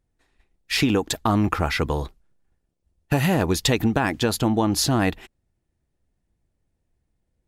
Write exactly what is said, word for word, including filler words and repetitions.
She looked uncrushable. Her hair was taken back just on one side,